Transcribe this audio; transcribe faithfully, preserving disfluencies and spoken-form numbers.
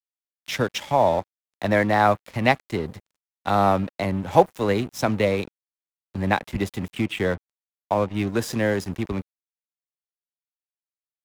church hall, and they're now connected. Um, and hopefully someday, in the not too distant future, all of you listeners and people in